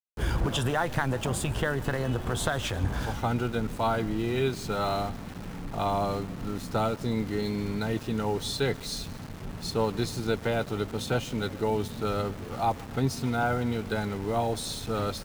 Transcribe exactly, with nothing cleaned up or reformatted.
which is the icon that you'll see carried today in the procession. one hundred five years, uh, uh, starting in nineteen oh six. So this is a part of the procession that goes uh, up Princeton Avenue, then Wells uh,